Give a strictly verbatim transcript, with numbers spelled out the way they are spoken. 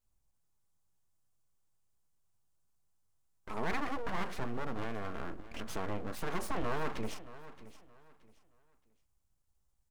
هو انا بحب الاكشن برضه يعني ما اكذبش عليك، بس انا حاسس ان هو كليشيه.